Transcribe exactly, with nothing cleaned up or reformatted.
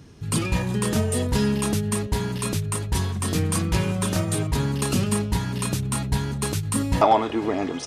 I want to do random